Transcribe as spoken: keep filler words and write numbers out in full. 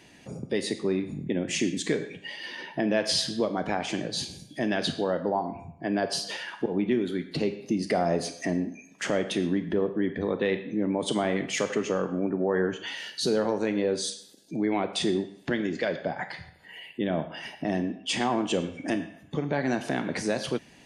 Basically, you know, shooting's good. And that's what my passion is. And that's where I belong. And that's what we do, is we take these guys and try to rebuild, rehabilitate. You know, most of my instructors are wounded warriors. So their whole thing is, we want to bring these guys back, you know, and challenge them and put them back in that family, because that's what